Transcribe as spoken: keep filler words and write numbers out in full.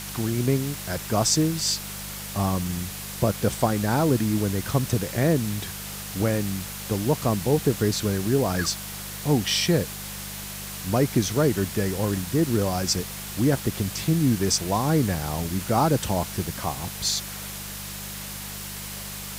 screaming at Gus's. Um, but the finality, when they come to the end, when the look on both their faces, when they realize, oh shit, Mike is right, or they already did realize it, we have to continue this lie now. We've got to talk to the cops.